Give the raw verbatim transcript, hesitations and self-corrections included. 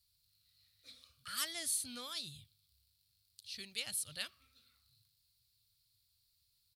Alles neu. Schön wär's, oder?